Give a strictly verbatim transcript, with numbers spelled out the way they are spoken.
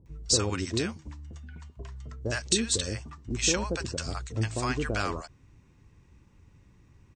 So what do you do? That Tuesday, you show up at the dock and find your bow rider.